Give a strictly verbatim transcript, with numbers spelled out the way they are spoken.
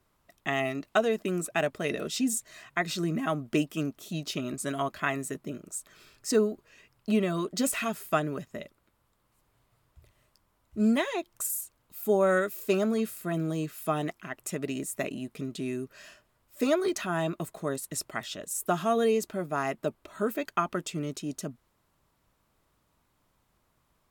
and other things at a Play-Doh. She's actually now baking keychains and all kinds of things. So, you know, just have fun with it. Next, for family-friendly fun activities that you can do, family time, of course, is precious. The holidays provide the perfect opportunity to